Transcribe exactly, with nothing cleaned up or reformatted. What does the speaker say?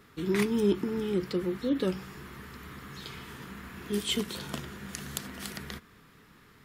Не, не этого года. Значит,